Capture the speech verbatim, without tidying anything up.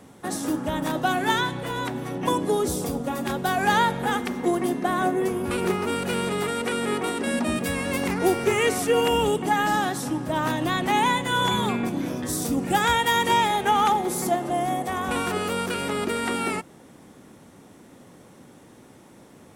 Shuka na baraka, Mungu shuka na baraka, unibariki. Ukishuka, shuka na neno, shuka na neno useme.